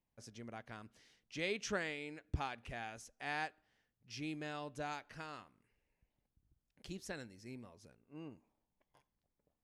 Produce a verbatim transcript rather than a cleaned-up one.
at gmail dot com. jtrainpodcast at gmail dot com. Keep sending these emails in. Mm.